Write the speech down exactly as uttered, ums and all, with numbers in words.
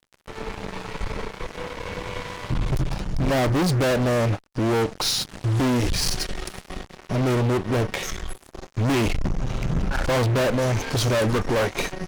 Now this Batman looks beast. I made him look like me. If I was Batman, this is what I look like.